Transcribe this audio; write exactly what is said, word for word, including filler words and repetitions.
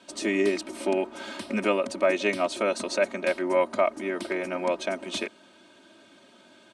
Two years before, in the build-up to Beijing, I was first or second every World Cup, European and World Championship.